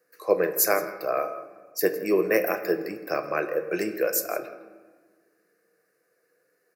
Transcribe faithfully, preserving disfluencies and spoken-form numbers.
komencanta, sed io neatendita malebligas al.